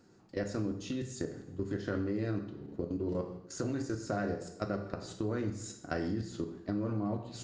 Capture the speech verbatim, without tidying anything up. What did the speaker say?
essa notícia do fechamento, quando são necessárias adaptações a isso, é normal que isso